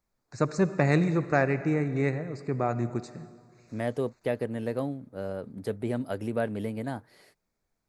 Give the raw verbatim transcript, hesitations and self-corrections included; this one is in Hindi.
सबसे पहली जो प्रायोरिटी है ये है, उसके बाद ही कुछ है। मैं तो अब क्या करने लगा हूँ, अ, जब भी हम अगली बार मिलेंगे ना,